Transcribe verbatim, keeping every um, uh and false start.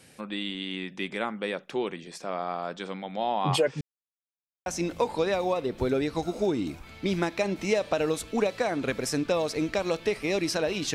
uno dei, dei gran bei attori, ci stava Jason Momoa. Jack. Sin Ojo de Agua de Pueblo Viejo Jujuy. Misma cantidad para los Huracán representados en Carlos Tejedor y Saladillo.